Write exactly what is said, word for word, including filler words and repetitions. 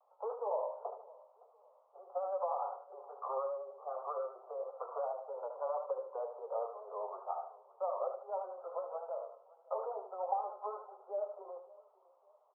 First of all, you turn them on. It's a great temporary thing for crashing the paraphrase does get ugly over time. So let's see how this is going to work out. Okay, so my first suggestion is